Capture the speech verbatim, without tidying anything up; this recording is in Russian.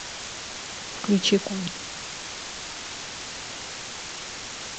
включи конь